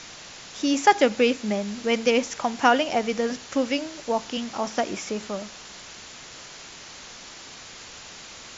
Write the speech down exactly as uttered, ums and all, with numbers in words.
He is such a brave man when there is compelling evidence proving walking outside is safer.